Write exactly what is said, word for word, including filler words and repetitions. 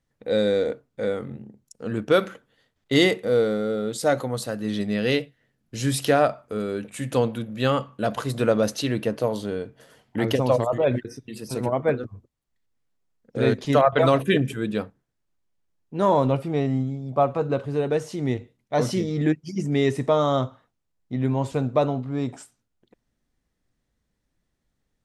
euh, euh, le peuple. Et euh, ça a commencé à dégénérer jusqu'à, euh, tu t'en doutes bien, la prise de la Bastille le quatorze, euh, le Ah, ça, on quatorze s'en rappelle. juillet Ça, ça, je me rappelle. mille sept cent quatre-vingt-neuf. Euh, Euh, tu Qui t'en est rappelles dans le film, tu veux dire? Non, dans le film, il ne parle pas de la prise de la Bastille, mais. Ah Ok. si, ils le disent, mais c'est pas un. Ils le mentionnent pas non plus